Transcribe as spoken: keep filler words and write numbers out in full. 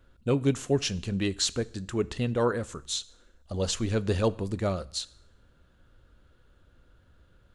No good fortune can be expected to attend our efforts unless we have the help of the gods.